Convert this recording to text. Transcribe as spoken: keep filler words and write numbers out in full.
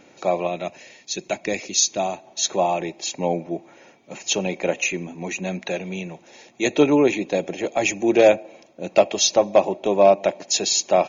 vláda se také chystá schválit smlouvu v co nejkratším možném termínu. Je to důležité, protože až bude tato stavba hotová, tak cesta